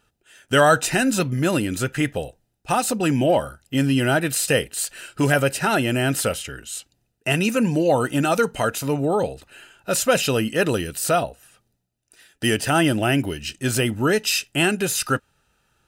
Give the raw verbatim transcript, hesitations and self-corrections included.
There are tens of millions of people, possibly more, in the United States who have Italian ancestors, and even more in other parts of the world, especially Italy itself. The Italian language is a rich and descriptive